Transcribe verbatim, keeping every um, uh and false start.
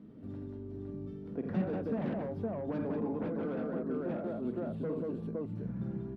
The cut itself went a little quicker after the dress was supposed to.